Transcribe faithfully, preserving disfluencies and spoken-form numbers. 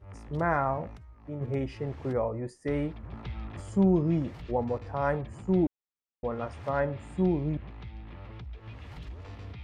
smile in Haitian Creole, you say souris. One more time, souris. One last time, souris.